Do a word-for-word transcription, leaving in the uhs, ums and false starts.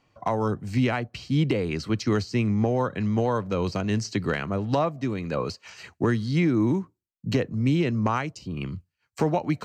our V I P days, which you are seeing more and more of those on Instagram. I love doing those, where you get me and my team for what we